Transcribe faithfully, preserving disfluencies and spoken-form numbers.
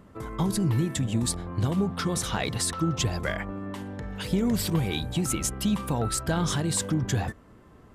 Also need to use normal cross-height screwdriver. Hero three uses T four star height screwdriver.